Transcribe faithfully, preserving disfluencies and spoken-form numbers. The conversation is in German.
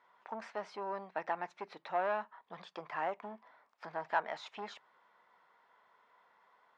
Ursprungsversion, weil damals viel zu teuer, noch nicht enthalten, sondern kam erst viel später.